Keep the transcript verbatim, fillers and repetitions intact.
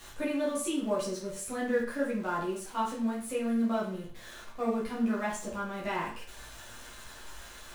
Pretty little seahorses with slender, curving bodies often went sailing above me, or would come to rest upon my back.